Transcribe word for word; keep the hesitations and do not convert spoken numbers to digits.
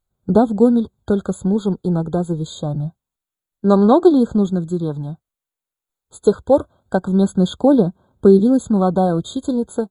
Да, в Гомель, только с мужем иногда за вещами. Но много ли их нужно в деревне? С тех пор, как в местной школе появилась молодая учительница,